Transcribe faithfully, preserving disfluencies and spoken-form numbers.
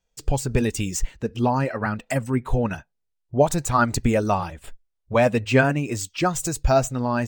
possibilities that lie around every corner. What a time to be alive, where the journey is just as personalized